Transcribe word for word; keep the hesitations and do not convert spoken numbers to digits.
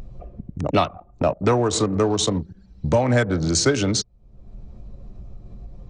No. None. No, there were some, there were some boneheaded decisions.